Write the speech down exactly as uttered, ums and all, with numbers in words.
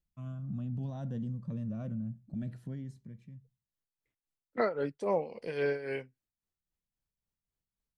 uma, uma embolada ali no calendário, né? Como é que foi isso pra ti? Cara, então, é,